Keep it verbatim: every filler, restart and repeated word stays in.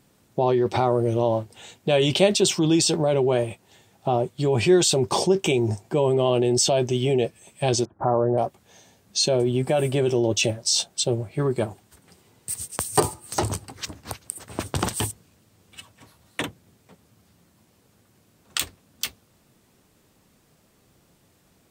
while you're powering it on. Now, you can't just release it right away. Uh, you'll hear some clicking going on inside the unit as it's powering up. So you've got to give it a little chance. So here we go.